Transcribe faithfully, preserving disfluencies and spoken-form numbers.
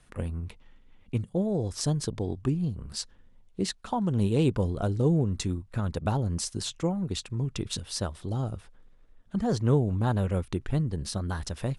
offspring, in all sensible beings, is commonly able alone to counterbalance the strongest motives of self-love, and has no manner of dependence on that affection.